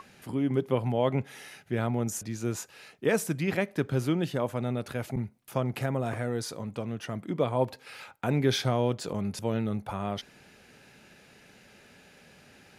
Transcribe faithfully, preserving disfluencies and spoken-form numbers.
Früh Mittwochmorgen. Wir haben uns dieses erste direkte persönliche Aufeinandertreffen von Kamala Harris und Donald Trump überhaupt angeschaut und wollen ein paar